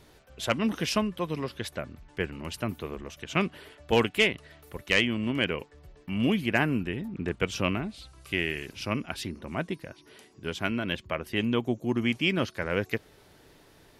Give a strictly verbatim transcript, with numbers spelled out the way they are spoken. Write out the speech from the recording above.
Sabemos que son todos los que están, pero no están todos los que son. ¿Por qué? Porque hay un número muy grande de personas que son asintomáticas. Entonces andan esparciendo cucurbitinos cada vez que